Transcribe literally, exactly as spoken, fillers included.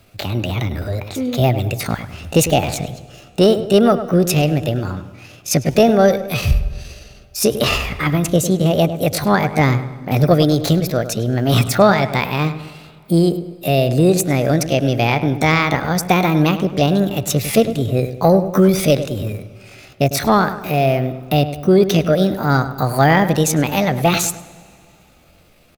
Gerne lære dig noget. Altså, mm. kære ven, det tror jeg. Det skal jeg altså ikke. Det, det må Gud tale med dem om. Så på den måde... Se, ej, hvordan skal jeg sige det her? Jeg, jeg tror, at der... Altså, nu går vi ind i et kæmpe stort tema, men jeg tror, at der er i øh, lidelsen og i ondskaben i verden, der er der også der er der en mærkelig blanding af tilfældighed og gudfældighed. Jeg tror, øh, at Gud kan gå ind og, og røre ved det, som er aller værst